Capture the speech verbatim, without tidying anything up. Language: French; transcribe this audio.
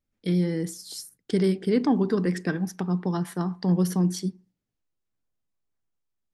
Et euh, quel est, quel est ton retour d'expérience par rapport à ça, ton ressenti?